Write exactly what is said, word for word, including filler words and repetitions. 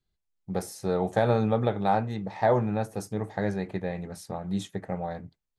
بس وفعلا المبلغ اللي عندي بحاول ان انا استثمره في حاجه زي كده يعني، بس ما عنديش فكره معينه.